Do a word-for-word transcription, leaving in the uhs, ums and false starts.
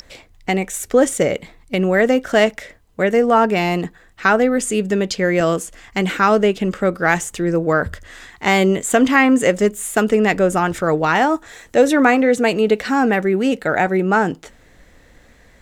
and explicit in where they click, where they log in, how they receive the materials, and how they can progress through the work. And sometimes if it's something that goes on for a while, those reminders might need to come every week or every month.